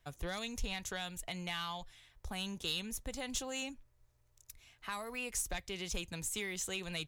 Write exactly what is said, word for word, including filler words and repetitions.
of throwing tantrums and now playing games potentially, how are we expected to take them seriously when they